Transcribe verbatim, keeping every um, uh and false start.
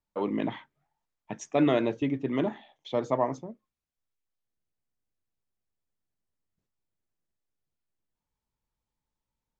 او المنح، هتستنى نتيجه المنح في شهر سبعة مثلا؟